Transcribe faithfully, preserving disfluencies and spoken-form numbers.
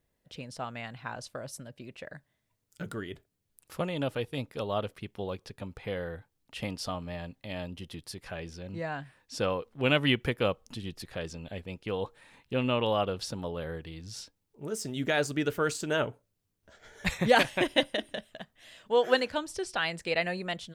Chainsaw Man has for us in the future. Agreed. Funny enough, I think a lot of people like to compare Chainsaw Man and Jujutsu Kaisen. Yeah. So whenever you pick up Jujutsu Kaisen, I think you'll you'll note a lot of similarities. Listen, you guys will be the first to know. Yeah. Well, when it comes to Steins Gate, I know you mentioned